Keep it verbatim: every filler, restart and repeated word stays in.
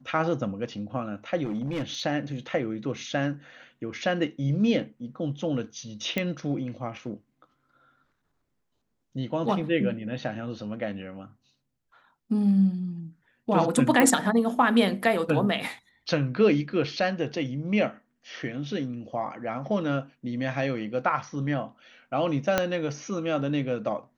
它是怎么个情况呢？它有一面山，就是它有一座山，有山的一面一共种了几千株樱花树。你光听这个，你能想象是什么感觉吗？嗯，哇，我就不敢想象那个画面该有多美。整个一个山的这一面全是樱花，然后呢，里面还有一个大寺庙，然后你站在那个寺庙的那个岛